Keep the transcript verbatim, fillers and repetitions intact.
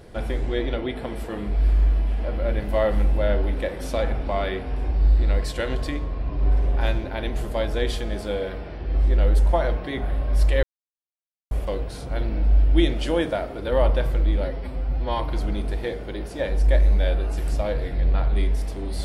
I think we, you know, we come from an environment where we get excited by, you know, extremity, and and improvisation is a, you know, it's quite a big, scary folks, and we enjoy that. But there are definitely like markers we need to hit. But it's yeah, it's getting there that's exciting, and that leads to also